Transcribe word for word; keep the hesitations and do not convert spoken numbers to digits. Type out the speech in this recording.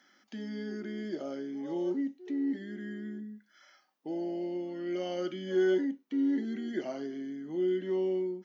diri ai oi diri o la di e diri ai o